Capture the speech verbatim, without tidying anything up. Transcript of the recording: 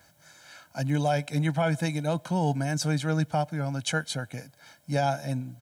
And you're like, and you're probably thinking, oh, cool, man. So he's really popular on the church circuit. Yeah. And